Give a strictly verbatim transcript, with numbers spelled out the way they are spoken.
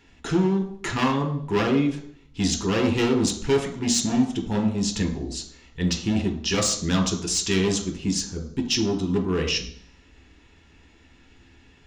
Cool, calm, grave, his grey hair was perfectly smoothed upon his temples, and he had just mounted the stairs with his habitual deliberation.